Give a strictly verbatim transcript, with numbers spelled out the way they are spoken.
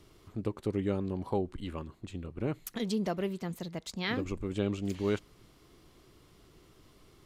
Doktor Joanną Hołb-Iwan. Dzień dobry. Dzień dobry, witam serdecznie. Dobrze powiedziałem, że nie było jeszcze